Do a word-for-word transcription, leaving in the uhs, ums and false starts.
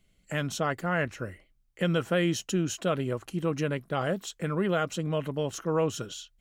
and psychiatry in the Phase two study of ketogenic diets in relapsing multiple sclerosis.